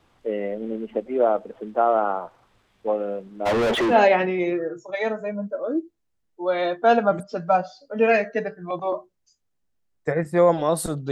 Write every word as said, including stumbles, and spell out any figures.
آه una iniciativa presentada por la يعني صغيرة زي ما انت قلت وفعلا ما بتشبعش. قول لي رأيك كده في الموضوع. تحس هو مقصد